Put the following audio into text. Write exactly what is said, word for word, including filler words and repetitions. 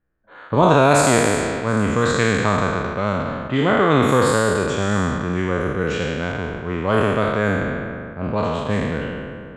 I wanted to ask you, when you first came in contact with the band, do you remember when you first heard the term the new wave of British heavy metal? Were you writing back then, and what did you think of it?